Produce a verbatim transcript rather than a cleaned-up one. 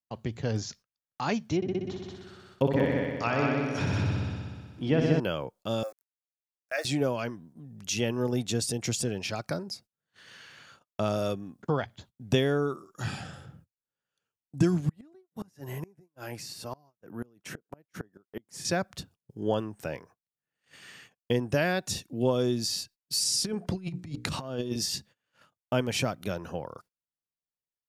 because I didn't. Okay, I yes and no. Uh, as you know, I'm generally just interested in shotguns. Um, Correct. There, there really wasn't anything I saw that really tripped my trigger, except one thing, and that was simply because I'm a shotgun whore.